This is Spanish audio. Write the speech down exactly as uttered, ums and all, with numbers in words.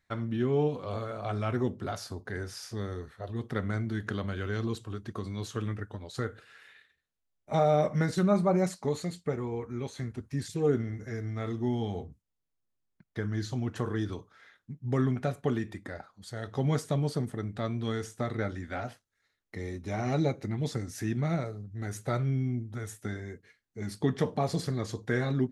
Cambio a, a largo plazo, que es eh, algo tremendo y que la mayoría de los políticos no suelen reconocer. Ah, mencionas varias cosas, pero lo sintetizo en, en algo que me hizo mucho ruido. Voluntad política, o sea, cómo estamos enfrentando esta realidad que ya la tenemos encima. Me están, este, escucho pasos en la azotea,